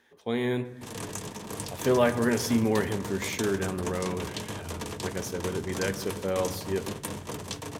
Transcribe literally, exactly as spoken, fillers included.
plan. I feel like we're going to see more of him for sure down the road. Like I said, whether it be the X F L, C F